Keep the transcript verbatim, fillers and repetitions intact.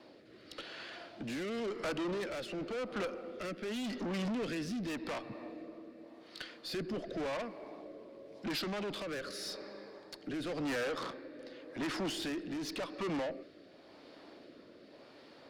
Dieu a donné à son peuple un pays où il ne résidait pas. C'est pourquoi les chemins de traverse, les ornières, les fossés, les escarpements